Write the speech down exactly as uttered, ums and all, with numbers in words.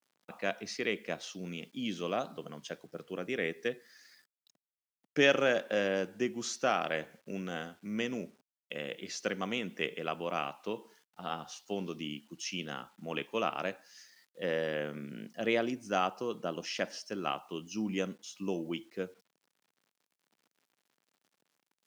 e si reca su un'isola dove non c'è copertura di rete per eh, degustare un menù eh, estremamente elaborato a sfondo di cucina molecolare ehm, realizzato dallo chef stellato Julian Slowik.